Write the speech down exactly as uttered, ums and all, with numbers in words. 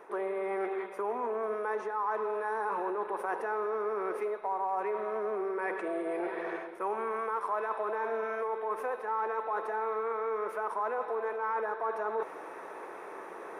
ثم جعلناه نطفة في قرار مكين ثم خلقنا النطفة علقة فخلقنا العلقة